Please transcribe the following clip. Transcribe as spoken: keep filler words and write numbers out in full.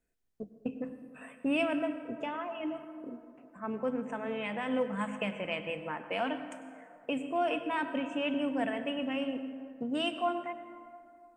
ये मतलब क्या, ये लोग हमको तो समझ नहीं आता लोग हंस कैसे रहते हैं इस बात पे, और इसको इतना अप्रिशिएट क्यों कर रहे थे कि भाई ये कौन था।